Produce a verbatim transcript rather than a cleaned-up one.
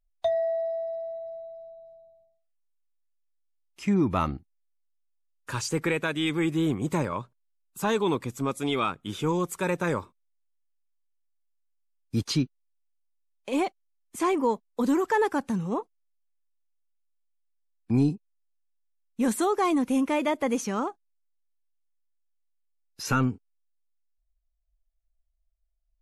きゅうばん。貸してくれた ディーブイディー 見たよ。最後の結末には意表をつかれたよ。いち。え、最後驚かなかったの？に。予想外の展開だったでしょ？さん。